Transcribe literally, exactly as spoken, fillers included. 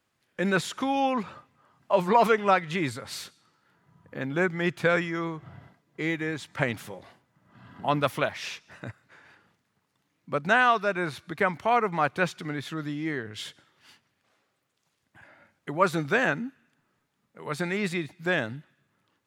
in the school of loving like Jesus. And let me tell you, it is painful on the flesh. But now that has become part of my testimony through the years, it wasn't then, it wasn't easy then,